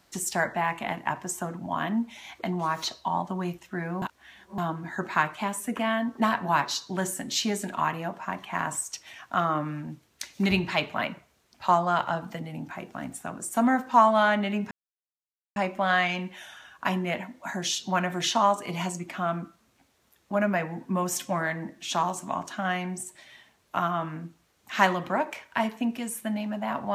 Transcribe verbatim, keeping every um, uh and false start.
to start back at episode one and watch all the way through um, her podcasts again. Not watch, listen. She has an audio podcast, um, Knitting Pipeline. Paula of the Knitting Pipeline. So it was Summer of Paula, Knitting Pipeline. I knit her one of her shawls. It has become one of my most worn shawls of all times. Um, Hyla Brooke, I think is the name of that one.